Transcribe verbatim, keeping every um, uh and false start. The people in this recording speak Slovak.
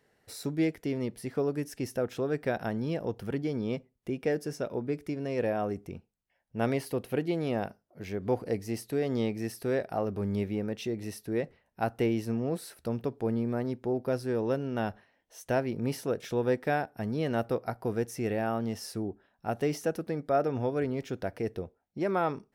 subjektívny psychologický stav človeka a nie o tvrdenie týkajúce sa objektívnej reality. Namiesto tvrdenia, že Boh existuje, neexistuje alebo nevieme, či existuje, ateizmus v tomto ponímaní poukazuje len na stavy mysle človeka a nie na to, ako veci reálne sú. Ateista to tým pádom hovorí niečo takéto. Ja mám